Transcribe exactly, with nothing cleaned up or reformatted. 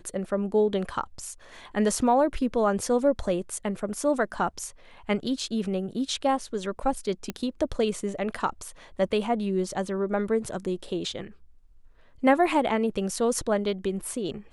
and from golden cups, and the smaller people on silver plates and from silver cups, and each evening each guest was requested to keep the places and cups that they had used as a remembrance of the occasion. Never had anything so splendid been seen.